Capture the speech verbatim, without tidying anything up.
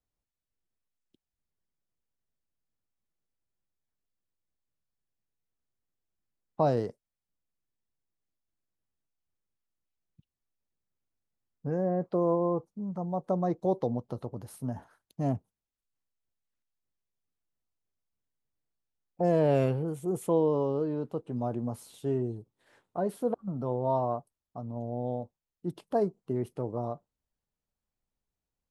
はい。えっと、たまたま行こうと思ったとこですね。ええ、ええ、そそういう時もありますし、アイスランドは、あの、行きたいっていう人が